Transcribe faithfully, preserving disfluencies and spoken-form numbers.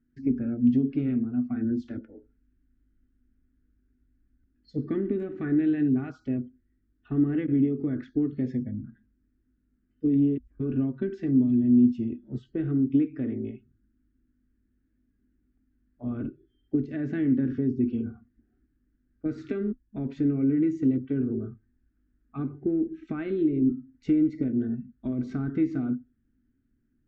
की तरफ, जो कि है हमारा फाइनल स्टेप होगा। सो come to the final and last step, हमारे वीडियो को एक्सपोर्ट कैसे करना है। तो ये जो रॉकेट सिंबल है नीचे, उस पर हम क्लिक करेंगे और कुछ ऐसा इंटरफेस दिखेगा। कस्टम ऑप्शन ऑलरेडी सिलेक्टेड होगा, आपको फाइल नेम चेंज करना है और साथ ही साथ